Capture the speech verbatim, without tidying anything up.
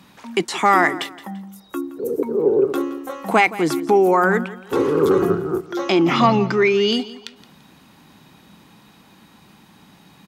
It's hard. Quack was bored and hungry.